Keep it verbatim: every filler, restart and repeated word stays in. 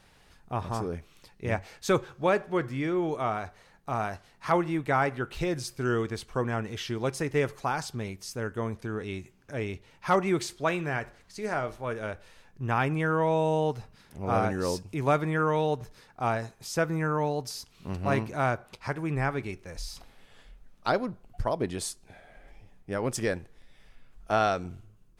Uh-huh. Absolutely. Yeah. yeah. So what would you, uh, uh, how would you guide your kids through this pronoun issue? Let's say they have classmates that are going through a, a how do you explain that? Because you have what, a nine-year-old, eleven-year-old, uh, eleven-year-old, uh, seven-year-olds. Mm-hmm. Like, uh, how do we navigate this? I would probably just, yeah, once again, um,